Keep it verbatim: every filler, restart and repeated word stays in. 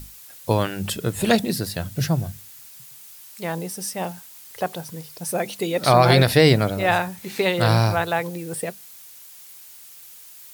Und äh, vielleicht ist es ja. Wir schauen mal. Ja, nächstes Jahr klappt das nicht. Das sage ich dir jetzt schon. Oh, mal. Wegen der Ferien oder was? Ja, die Ferien ah. lagen dieses Jahr